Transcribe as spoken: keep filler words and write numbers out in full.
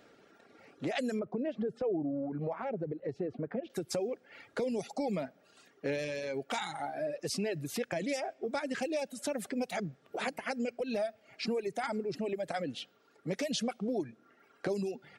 لأن ما كناش نتصور، والمعارضة بالأساس ما كانش تتصور كونه حكومة آه وقع آه اسناد الثقة لها وبعد يخليها تتصرف كما تحب، وحتى حد ما يقول لها شنو اللي تعمل وشنو اللي ما تعملش. ما كانش مقبول كونه